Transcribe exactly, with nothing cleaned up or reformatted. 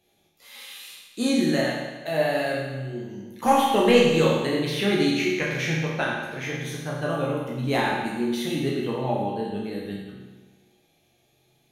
Il, ehm, costo medio delle emissioni dei circa trecentottanta trecentosettantanove rotti miliardi di emissioni di debito nuovo del duemilaventuno